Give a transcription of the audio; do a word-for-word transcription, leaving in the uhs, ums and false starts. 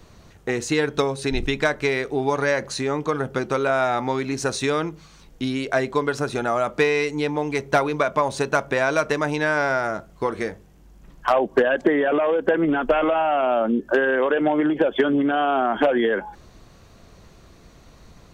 Es cierto, significa que hubo reacción con respecto a la movilización y hay conversación. Ahora, pe ñemonguestawin pa onzeta pea la te imagina, Jorge. Jaupeate ya la determinada la eh, hora de movilización, Javier.